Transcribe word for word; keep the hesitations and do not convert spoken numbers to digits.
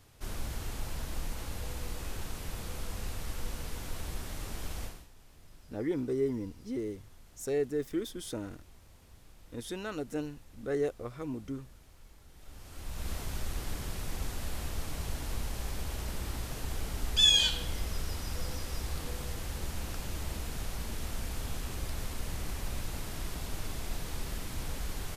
Na wiem bɛyɛ nwin yie sɛ yɛde afiri susu a nsu na no den bɛyɛ ɔha mudu.